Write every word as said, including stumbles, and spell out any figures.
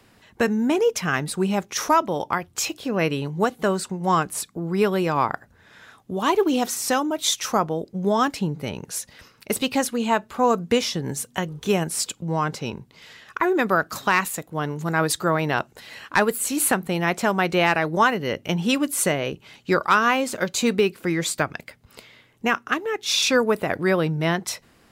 But many times we have trouble articulating what those wants really are. Why do we have so much trouble wanting things? It's because we have prohibitions against wanting. I remember a classic one when I was growing up. I would see something, I'd tell my dad I wanted it, and he would say, "Your eyes are too big for your stomach." Now, I'm not sure what that really meant,